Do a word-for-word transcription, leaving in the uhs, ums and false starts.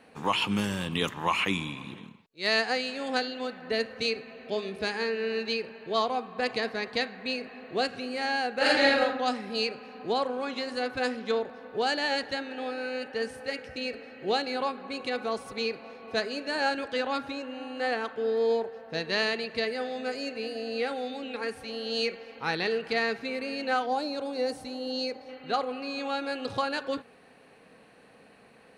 الرحمن الرحيم يا أيها المدثر قم فأنذر وربك فكبر وثيابك فطهر والرجز فاهجر ولا تمنن تستكثر ولربك فاصبر فإذا نقر في الناقور فذلك يومئذ يوم عسير على الكافرين غير يسير ذرني ومن خلقت